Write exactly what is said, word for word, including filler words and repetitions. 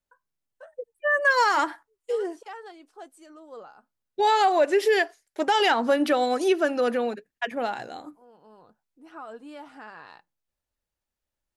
天哪！天哪，你破纪录了！哇，我就是不到两分钟，一分多钟我就猜出来了。嗯嗯，你好厉害！